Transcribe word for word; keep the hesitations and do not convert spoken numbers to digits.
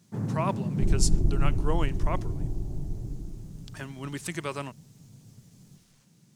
problem because they're not growing properly. And when we think about that on